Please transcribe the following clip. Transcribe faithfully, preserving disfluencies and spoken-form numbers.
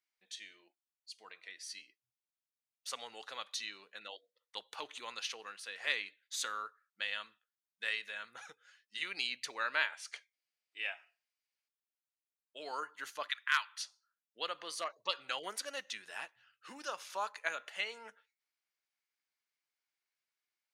to Sporting K C. Someone will come up to you and they'll they'll poke you on the shoulder and say, "Hey, sir, ma'am, they, them, you need to wear a mask." Yeah. Or you're fucking out. What a bizarre... But no one's gonna do that. Who the fuck, as a paying